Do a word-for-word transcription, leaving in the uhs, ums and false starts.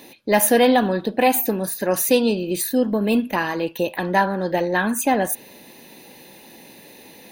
La sorella molto presto mostrò segni di disturbo mentale che andavano dall'ansia alla